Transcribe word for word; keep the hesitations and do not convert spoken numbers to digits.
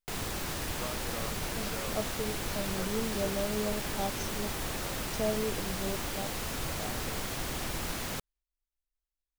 Update Cameroon Memorial Park Cemetery in Road Park.